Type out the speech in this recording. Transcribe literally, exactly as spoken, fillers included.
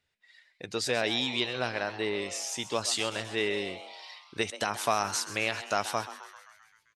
Entonces ahí vienen las grandes situaciones de, de estafas, mega estafas